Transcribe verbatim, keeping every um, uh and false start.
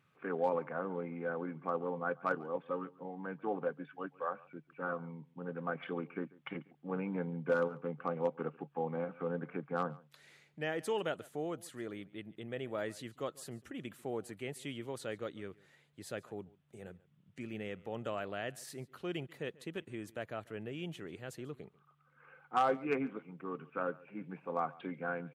a fair while ago. We uh, we didn't play well and they played well. So well, I mean, it's all about this week for us. It's, um, we need to make sure we keep keep winning, and uh, we've been playing a lot better football now, so we need to keep going. Now, it's all about the forwards, really, in, in many ways. You've got some pretty big forwards against you. You've also got your, your so-called, you know, billionaire Bondi lads, including Kurt Tippett, who's back after a knee injury. How's he looking? Uh, yeah, he's looking good. So he's missed the last two games